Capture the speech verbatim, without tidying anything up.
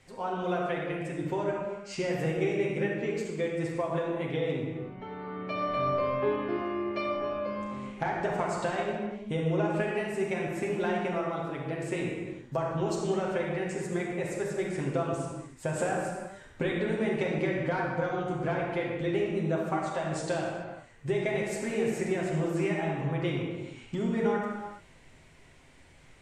one molar pregnancy before, she has again a great tricks to get this problem again. At the first time, a molar pregnancy can seem like a normal pregnancy, but most molar pregnancies make specific symptoms such as pregnant women can get dark brown to bright red bleeding in the first trimester. They can experience serious nausea and vomiting. You may not